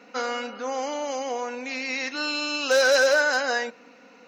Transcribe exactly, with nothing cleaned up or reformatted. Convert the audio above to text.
دون الله